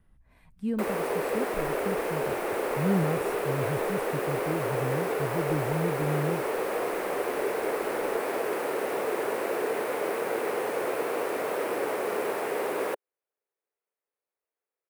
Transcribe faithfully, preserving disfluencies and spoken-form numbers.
Guillaume Carrascoso pour le compte rendu. mi-mars, la justice piquantée Julien avait désigné Dominique